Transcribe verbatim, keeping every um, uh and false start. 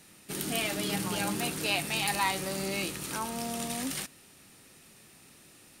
แช่ไปอย่างเดียวไม่แกะไม่อะไรเลยเอา